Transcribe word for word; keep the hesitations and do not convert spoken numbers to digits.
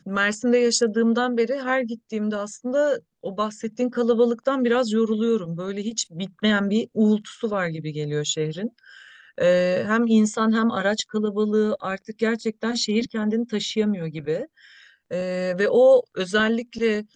Mersin'de yaşadığımdan beri her gittiğimde aslında o bahsettiğin kalabalıktan biraz yoruluyorum. Böyle hiç bitmeyen bir uğultusu var gibi geliyor şehrin. Ee, hem insan hem araç kalabalığı artık gerçekten şehir kendini taşıyamıyor gibi. Ee, ve o özellikle